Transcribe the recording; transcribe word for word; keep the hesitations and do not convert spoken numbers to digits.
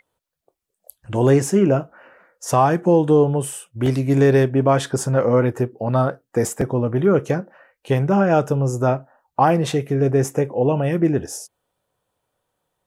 Dolayısıyla sahip olduğumuz bilgileri bir başkasına öğretip ona destek olabiliyorken kendi hayatımızda aynı şekilde destek olamayabiliriz.